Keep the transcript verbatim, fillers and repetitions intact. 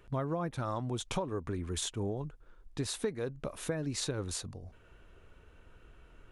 My right arm was tolerably restored, disfigured but fairly serviceable.